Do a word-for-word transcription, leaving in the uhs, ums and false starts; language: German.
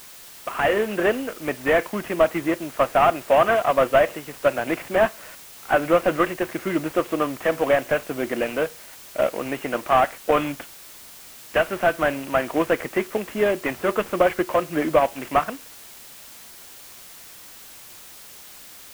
Hallen drin mit sehr cool thematisierten Fassaden vorne, aber seitlich ist dann da nichts mehr. Also du hast halt wirklich das Gefühl, du bist auf so einem temporären Festivalgelände äh, und nicht in einem Park. Und das ist halt mein, mein großer Kritikpunkt hier. Den Zirkus zum Beispiel konnten wir überhaupt nicht machen.